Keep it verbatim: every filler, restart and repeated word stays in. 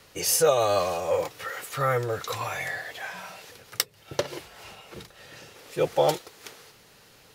So, primer required. Fuel pump.